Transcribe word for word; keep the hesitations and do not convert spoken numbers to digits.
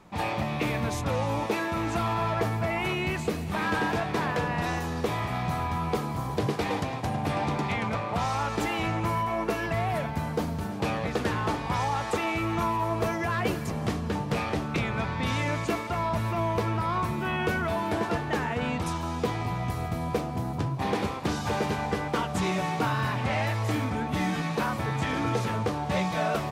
And the slogans are effaced by the mind. And the parting on the left is now parting on the right. And the fields of thought no longer overnight. I'll tip my hat to the new Constitution. Make up